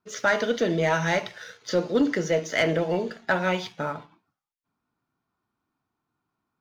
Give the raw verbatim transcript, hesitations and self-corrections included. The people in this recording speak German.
Zweidrittelmehrheit zur Grundgesetzänderung erreichbar.